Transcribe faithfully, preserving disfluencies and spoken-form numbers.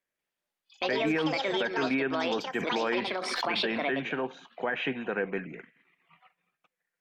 Peggiel's battalion was deployed with the intention of squashing the rebellion.